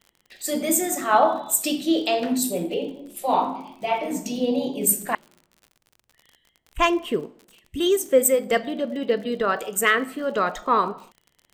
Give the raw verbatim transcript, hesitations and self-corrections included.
So this is how sticky ends will be formed. That is, D N A is cut. Thank you. Please visit w w w dot examfear dot com